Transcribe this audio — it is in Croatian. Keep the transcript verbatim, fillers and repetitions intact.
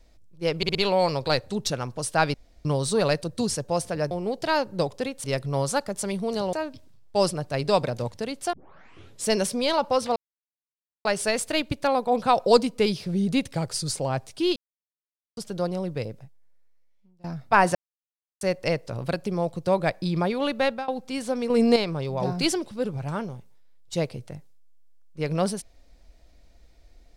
gdje je bilo ono, gledaj, tu će nam postaviti dijagnozu, jer eto tu se postavlja unutra doktorica dijagnoza, kad sam ih unijela, poznata i dobra doktorica, se nasmijela, pozvala je sestre i pitala on kao, odite ih vidit kak su slatki, su ste donijeli bebe. Da. Pa za eto, vrtimo oko toga, imaju li bebe autizam ili nemaju da. autizam, ko prvo rano je. Čekajte, dijagnoza